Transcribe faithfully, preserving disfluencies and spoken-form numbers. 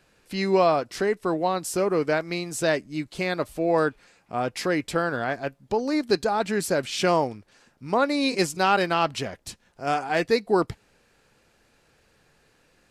If you uh, trade for Juan Soto, that means that you can't afford uh, Trey Turner. I, I believe the Dodgers have shown money is not an object. Uh, I think we're